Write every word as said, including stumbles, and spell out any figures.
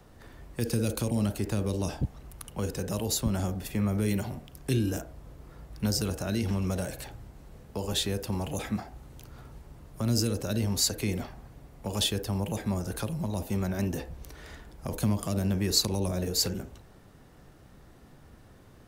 يتذكرون كتاب الله ويتدارسونه فيما بينهم إلا نزلت عليهم الملائكة وغشيتهم الرحمة ونزلت عليهم السكينة وغشيتهم الرحمة وذكرهم الله في من عنده، أو كما قال النبي صلى الله عليه وسلم.